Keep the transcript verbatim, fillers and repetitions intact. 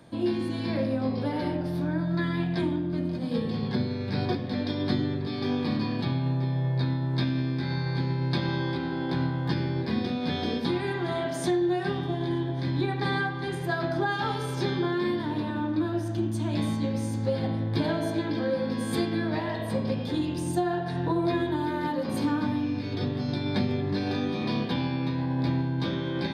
Easier, you're back for my empathy. Your lips are moving, your mouth is so close to mine. I almost can taste your spit. Pilsner brew and cigarettes. If it keeps up, we'll run out of time.